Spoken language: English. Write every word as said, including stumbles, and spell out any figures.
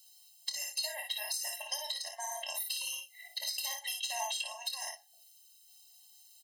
The characters have a limited amount of ki that can be charged over time.